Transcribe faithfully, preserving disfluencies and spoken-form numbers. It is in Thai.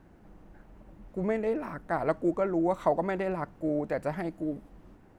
กูไม่ได้รักอะแล้วกูก็รู้ว่าเขาก็ไม่ได้รักกูแต่จะให้กู